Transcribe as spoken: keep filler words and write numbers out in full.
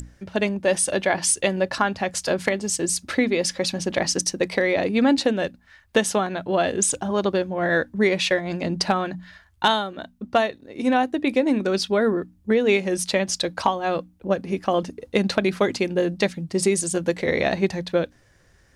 Putting this address in the context of Francis's previous Christmas addresses to the Curia, you mentioned that this one was a little bit more reassuring in tone. Um, but, you know, at the beginning, those were really his chance to call out what he called in twenty fourteen the different diseases of the Curia. He talked about